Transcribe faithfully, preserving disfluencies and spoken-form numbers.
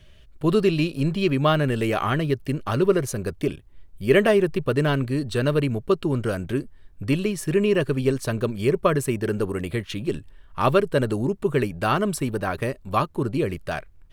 புதுதில்லி இந்திய விமான நிலைய ஆணையத்தின் அலுவலர் சங்கத்தில் இரண்டாயிரத்து பதினான்கு ஜனவரி முப்பத்து ஒன்று அன்று தில்லி சிறுநீரகவியல் சங்கம் ஏற்பாடு செய்திருந்த ஒரு நிகழ்ச்சியில் அவர் தனது உறுப்புகளை தானம் செய்வதாக வாக்குறுதி அளித்தார்.